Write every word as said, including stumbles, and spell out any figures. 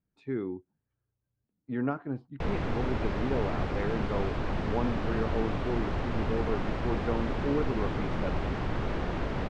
Two, you're not going to, you can't roll DeVito out there and go one for your oh and four, your season's over before Jones or the rookie steps in.